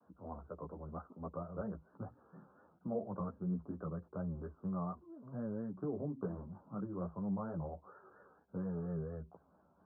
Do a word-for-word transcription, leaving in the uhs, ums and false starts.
お話だったと思います。また来月ですね、もうお楽しみにしていただきたいんですが、えー、今日本編、あるいはその前の、えー、